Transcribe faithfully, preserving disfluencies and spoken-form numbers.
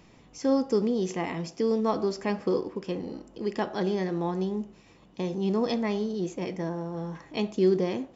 so to me it's like I'm still not those kind who who can wake up early in the morning and you know N I E is at the N T U there